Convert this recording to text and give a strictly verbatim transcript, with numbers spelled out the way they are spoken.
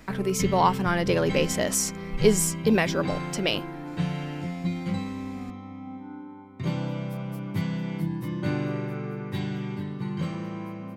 With these people often on a daily basis is immeasurable to me.